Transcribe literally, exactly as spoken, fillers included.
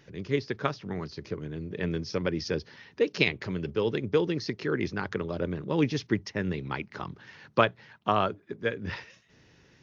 in case the customer wants to come in, and, and then somebody says, they can't come in the building. Building security is not going to let them in. Well, we just pretend they might come. But uh, the,